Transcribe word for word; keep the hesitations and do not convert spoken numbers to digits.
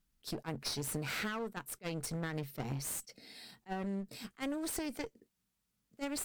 you anxious and how that's going to manifest. Um, and also that there are